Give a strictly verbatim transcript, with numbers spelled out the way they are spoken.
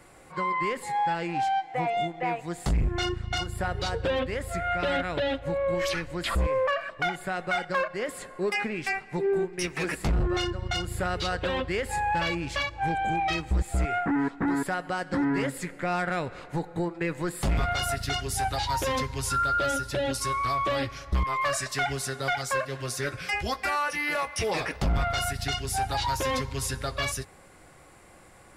Sabadão desse, Thaís, vou comer você. Um sabadão desse, Carol, vou comer você. Um sabadão desse, ô Cris, vou comer você. Sabadão, um sabadão desse, Thaís, vou comer você. Um sabadão desse, Carol, vou comer você. Toma cacete, você dá cacete, você dá cacete, você tá, vai. Toma cacete, você dá cacete, você putaria, porra. Toma cacete, você dá cacete, você dá cacete.